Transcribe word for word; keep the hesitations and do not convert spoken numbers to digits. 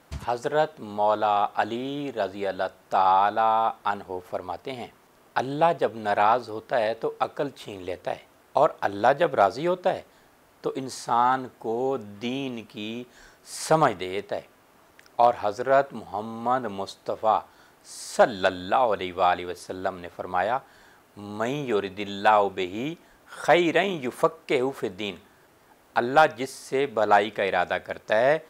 हज़रत मौला अली रज़ी अल्लाह ताला अन्हो फरमाते हैं, अल्लाह जब नाराज़ होता है तो अक्ल छीन लेता है, और अल्लाह जब राज़ी होता है तो इंसान को दीन की समझ दे देता है। और हज़रत मोहम्मद मुस्तफ़ा सल्लल्लाहु अलैहि वसल्लम ने फरमाया, मैं युरिदिल्लाहु बिही खैरन युफ़क्किहु फ़िद्दीन, अल्लाह जिससे भलाई का इरादा करता है